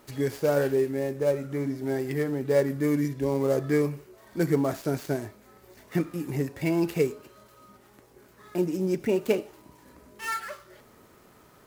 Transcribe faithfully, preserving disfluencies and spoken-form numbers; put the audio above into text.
It's good Saturday, man. Daddy duties, man. You hear me? Daddy duties, doing what I do. Look at my son, son. Him eating his pancake. Ain't he eating your pancake?